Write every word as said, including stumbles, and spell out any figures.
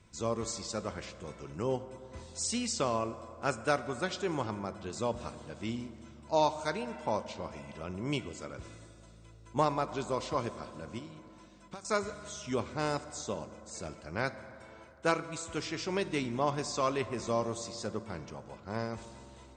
هزار و سیصد و هشتاد و نه، سی سال از درگذشت محمد رضا پهلوی آخرین پادشاه ایران می‌گذرد. محمد رضا شاه پهلوی پس از سی و هفت سال سلطنت در بیست و ششم دی ماه سال هزار و سیصد و پنجاه و هفت